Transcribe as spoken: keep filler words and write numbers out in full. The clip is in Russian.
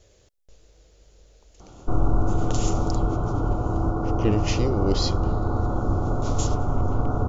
включи восемь